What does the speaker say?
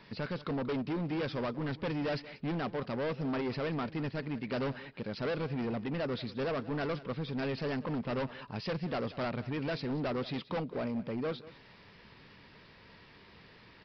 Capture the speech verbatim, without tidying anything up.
Mensajes como veintiún días o vacunas perdidas, y una portavoz, María Isabel Martínez, ha criticado que tras haber recibido la primera dosis de la vacuna, los profesionales hayan comenzado a ser citados para recibir la segunda dosis con cuarenta y dos